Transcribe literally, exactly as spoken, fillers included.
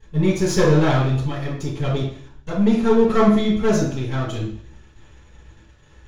Anita said aloud into my empty cubby, "Miko will come for you presently, Haljan."